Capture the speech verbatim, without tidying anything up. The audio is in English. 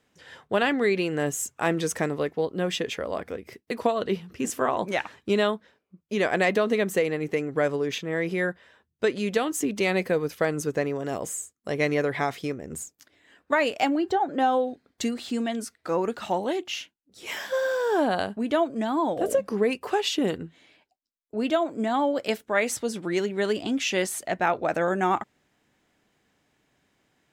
When I'm reading this, I'm just kind of like, well, no shit, Sherlock. Like, equality, peace for all. Yeah. You know? You know, and I don't think I'm saying anything revolutionary here, but you don't see Danica with friends with anyone else, like any other half-humans. Right. And we don't know, do humans go to college? Yeah. We don't know. That's a great question. We don't know if Bryce was really, really anxious about whether or not